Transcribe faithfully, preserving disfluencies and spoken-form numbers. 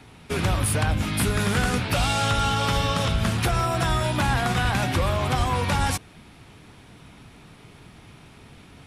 ずっとこのままこの場所